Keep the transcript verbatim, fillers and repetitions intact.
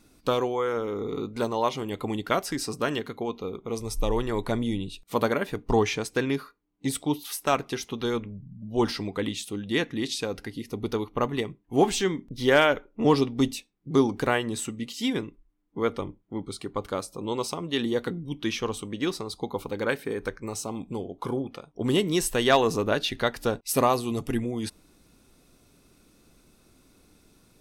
Второе, для налаживания коммуникации и создания какого-то разностороннего комьюнити. Фотография проще остальных искусств в старте, что дает большему количеству людей отвлечься от каких-то бытовых проблем. В общем, я, может быть, был крайне субъективен в этом выпуске подкаста, но на самом деле я как будто еще раз убедился, насколько фотография это на самом, ну, круто. У меня не стояла задачи как-то сразу напрямую